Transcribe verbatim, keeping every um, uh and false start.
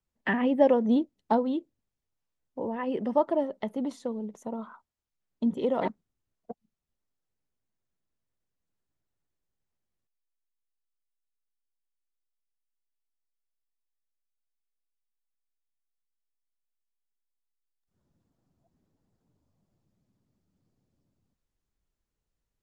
عايزه ارضيه قوي، وعايز بفكر اسيب الشغل بصراحه. انت ايه رايك؟